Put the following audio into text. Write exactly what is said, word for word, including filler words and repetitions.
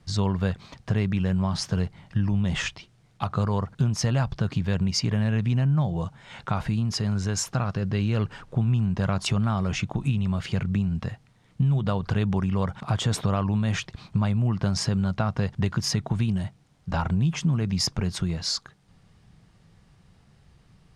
rezolve trebile noastre lumești, a căror înțeleaptă chivernisire ne revine nouă, ca ființe înzestrate de El cu minte rațională și cu inimă fierbinte. Nu dau treburilor acestora lumești mai multă însemnătate decât se cuvine, dar nici nu le disprețuiesc.